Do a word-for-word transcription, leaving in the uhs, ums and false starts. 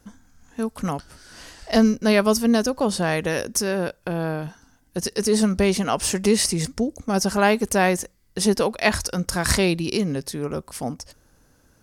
heel knap. En nou ja, wat we net ook al zeiden, het, uh, uh, het, het is een beetje een absurdistisch boek, maar tegelijkertijd zit ook echt een tragedie in natuurlijk. Want